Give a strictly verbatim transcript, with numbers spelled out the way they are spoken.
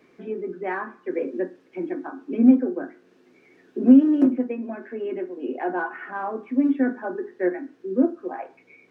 exacerbate the pension funds. They make it worse. We need to think more creatively about how to ensure public servants look like